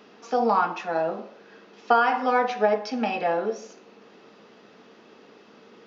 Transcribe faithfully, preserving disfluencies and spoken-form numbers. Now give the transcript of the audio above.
cilantro, five large red tomatoes,